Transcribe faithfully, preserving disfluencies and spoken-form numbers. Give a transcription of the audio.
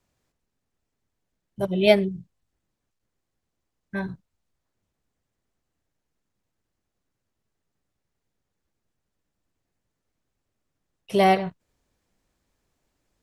Doliendo. Ah, claro.